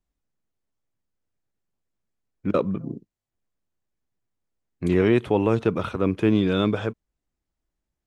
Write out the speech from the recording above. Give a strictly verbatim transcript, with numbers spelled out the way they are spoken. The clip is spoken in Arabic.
لا ب... يا ريت والله تبقى خدمتني، لان انا بحب